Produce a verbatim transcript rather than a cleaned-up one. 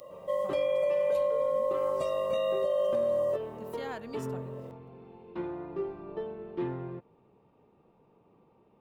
Det fjärde misstaget.